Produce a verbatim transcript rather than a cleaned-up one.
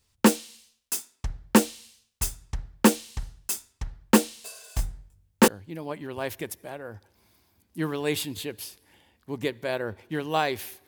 You know what? Your life gets better. Your relationships will get better. Your life